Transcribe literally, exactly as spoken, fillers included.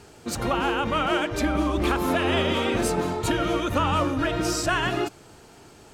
Glamour to cafes, to the Ritz and